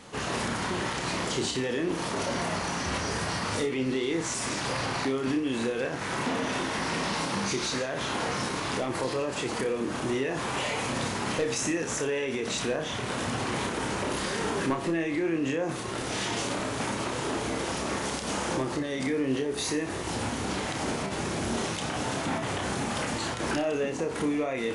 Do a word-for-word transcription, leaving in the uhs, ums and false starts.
Keçilerin evindeyiz. Gördüğünüz üzere keçiler, ben fotoğraf çekiyorum diye hepsi sıraya geçtiler. Makineyi görünce makineyi görünce hepsi neredeyse kuyruğa geçti.